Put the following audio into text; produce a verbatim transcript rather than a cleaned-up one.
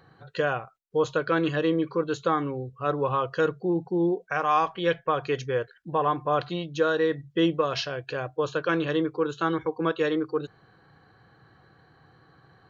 کە پۆستەکانی هەرێمی کوردستان و هەروەها کەرکووک و عێراق یەک پاکێج بێت بەڵام پارتی جارێ بێی باشە کە پۆستەکانی هەرێمی کوردستان و حکوومەتی هەرێمی کوردستان